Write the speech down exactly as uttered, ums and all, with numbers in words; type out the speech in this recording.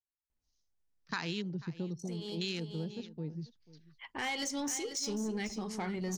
caindo, ficando com medo, essas coisas. Ah, eles vão sentindo, né, conforme eles